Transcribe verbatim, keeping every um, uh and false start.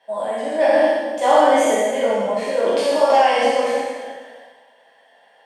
我就是教会写的那种模式，最后大概就是